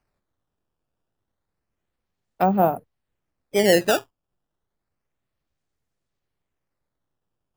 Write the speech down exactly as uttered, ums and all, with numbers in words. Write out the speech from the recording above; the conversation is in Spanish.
Ajá. ¿Qué es eso?